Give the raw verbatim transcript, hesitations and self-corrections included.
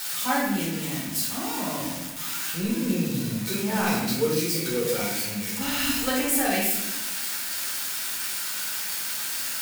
Carnelian. Oh. Mm. Yeah. What did you think about that? Like I said, I